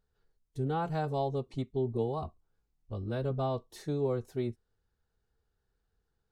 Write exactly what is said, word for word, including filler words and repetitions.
Do not have all the people go up, but let about two or three